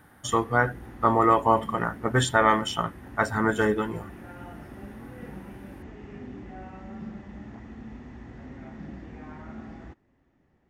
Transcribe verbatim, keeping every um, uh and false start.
صحبت و ملاقات کنم و بشنومشان از همه جای دنیا.